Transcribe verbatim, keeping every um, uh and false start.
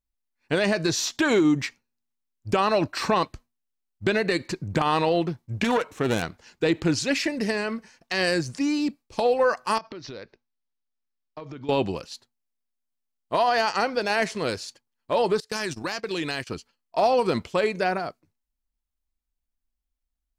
And they had the stooge, Donald Trump, Benedict Donald, do it for them. They positioned him as the polar opposite of the globalist. Oh, yeah, I'm the nationalist. Oh, this guy's rabidly nationalist. All of them played that up.